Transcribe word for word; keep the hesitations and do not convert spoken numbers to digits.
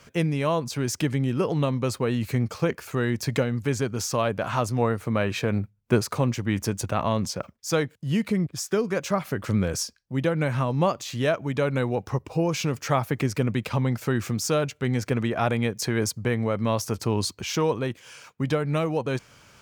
In the answer, it's giving you little numbers where you can click through to go and visit the site that has more information that's contributed to that answer. So you can still get traffic from this. We don't know how much yet. We don't know what proportion of traffic is going to be coming through from search. Bing is going to be adding it to its Bing Webmaster Tools shortly. We don't know what those